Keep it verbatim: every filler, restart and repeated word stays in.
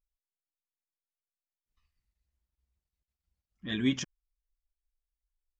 el bicho